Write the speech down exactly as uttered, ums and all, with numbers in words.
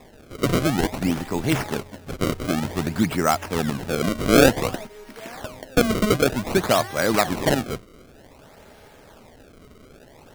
This is a look at musical history, for the Gujarat Herman Hermit Version. The versus sitar player Ravi Shankar.